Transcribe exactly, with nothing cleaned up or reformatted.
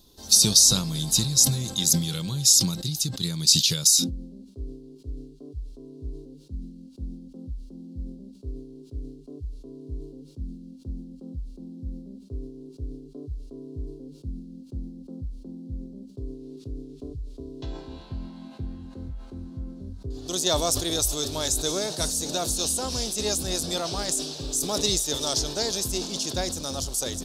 Все самое интересное из мира Майс смотрите прямо сейчас. Друзья, вас приветствует Майс ТВ. Как всегда, все самое интересное из мира Майс смотрите в нашем дайджесте и читайте на нашем сайте.